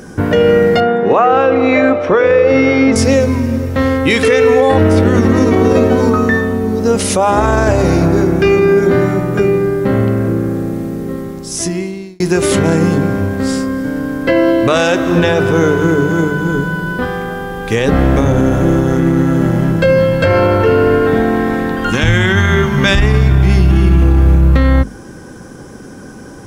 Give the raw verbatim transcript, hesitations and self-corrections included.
While you praise Him, you can walk through the fire. See the flames, but never get burned. There may